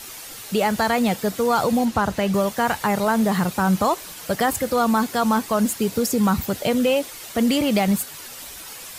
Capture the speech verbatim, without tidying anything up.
Di antaranya Ketua Umum Partai Golkar Airlangga Hartanto, bekas Ketua Mahkamah Konstitusi Mahfud M D, pendiri dan